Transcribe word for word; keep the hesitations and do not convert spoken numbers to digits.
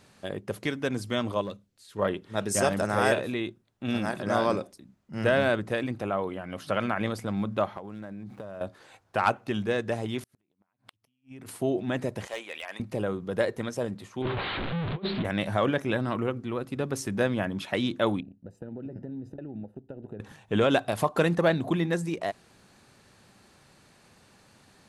التفكير ده نسبيا غلط شويه. ما يعني بالظبط، انا عارف بيتهيألي انا امم عارف ان هو لا غلط. ده امم بيتهيألي انت لو يعني لو اشتغلنا عليه مثلا مده وحاولنا ان انت تعدل ده ده هيفرق كتير فوق ما تتخيل. يعني انت لو بدأت مثلا تشوف، بص يعني هقول لك اللي انا هقوله لك دلوقتي ده، بس ده يعني مش حقيقي قوي، بس انا بقول لك ده المثال والمفروض تاخده كده. اللي هو لا، فكر انت بقى ان كل الناس دي